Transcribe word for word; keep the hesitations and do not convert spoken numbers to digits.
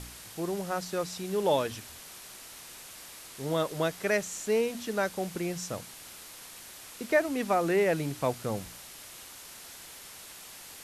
por um raciocínio lógico, uma, uma crescente na compreensão. E quero me valer, Aline Falcão,